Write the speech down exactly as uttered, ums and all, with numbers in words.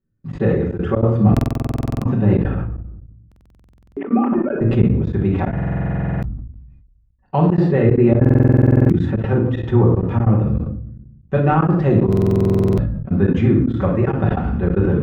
day of the twelfth month of Adar, he commanded that the king was to be captured. On this day the enemies had hoped to overpower them, but now the tables and the Jews got the upper hand over those